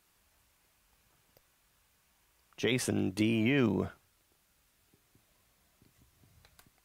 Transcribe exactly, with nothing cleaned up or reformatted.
Jason D U.